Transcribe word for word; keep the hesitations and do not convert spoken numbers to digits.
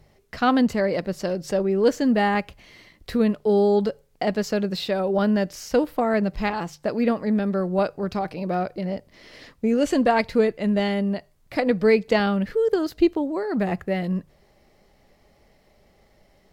commentary episode. So we listen back to an old episode of the show, one that's so far in the past that we don't remember what we're talking about in it. We listen back to it and then kind of break down who those people were back then.